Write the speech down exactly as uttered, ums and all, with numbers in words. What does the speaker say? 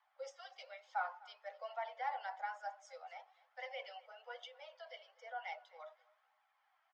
Quest'ultimo, infatti, per convalidare una transazione, prevede un coinvolgimento dell'intero network.